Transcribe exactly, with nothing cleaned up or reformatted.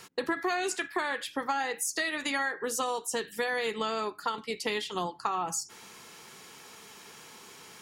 The proposed approach provides state-of-the-art results at very low computational cost.